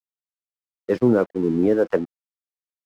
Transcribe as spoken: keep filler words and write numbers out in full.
És una economia de terminis.